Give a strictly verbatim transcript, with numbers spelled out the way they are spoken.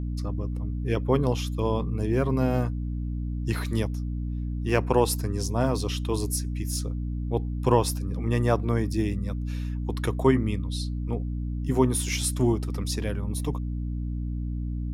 об этом. Я понял, что, наверное, их нет. Я просто не знаю, за что зацепиться. Вот просто не, у меня ни одной идеи нет. Вот какой минус? Ну, его не существует в этом сериале. Он настолько